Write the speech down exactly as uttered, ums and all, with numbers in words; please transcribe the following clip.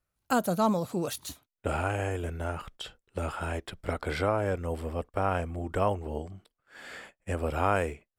had dat allemaal gehoord. De hele nacht lag hij te prakkezeien over wat pa en moe doen wilden en wat hij